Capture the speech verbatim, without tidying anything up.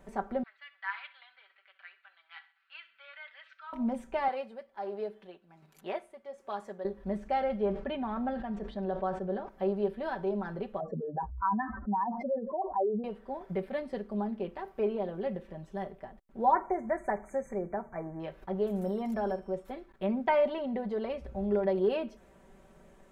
supplements diet la irundhu eduthuka try pannunga. Is there a risk of miscarriage with I V F treatment? Yes, it is possible. Miscarriage eppadi normal conception la possible o I V F la adhe maadhiri possible da. Ana natural ko I V F ko difference irukuma nu ketta periya alavula difference la irukadu. What is the success rate of I V F? Again million dollar question. Entirely individualized. ungaloda age